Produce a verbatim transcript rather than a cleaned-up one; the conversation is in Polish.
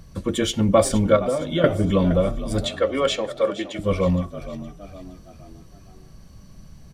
Pociesznym basem gada, jak wygląda? Zaciekawiła się w torbie dziwożona.